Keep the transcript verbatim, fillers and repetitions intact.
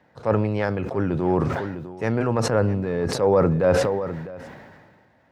تختار مين يعمل كل دور، تعمله مثلا صور ده